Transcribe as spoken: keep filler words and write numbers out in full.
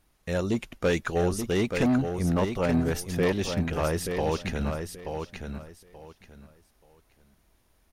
Er liegt bei Großreken im nordrhein-westfälischen Kreis Borken.